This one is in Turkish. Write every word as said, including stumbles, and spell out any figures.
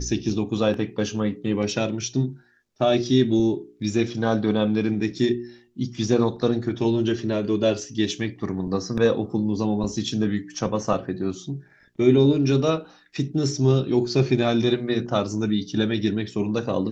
sekiz dokuz ay tek başıma gitmeyi başarmıştım. Ta ki bu vize final dönemlerindeki ilk vize notların kötü olunca finalde o dersi geçmek durumundasın ve okulun uzamaması için de büyük bir çaba sarf ediyorsun. Böyle olunca da fitness mı yoksa finallerim mi tarzında bir ikileme girmek zorunda kaldım.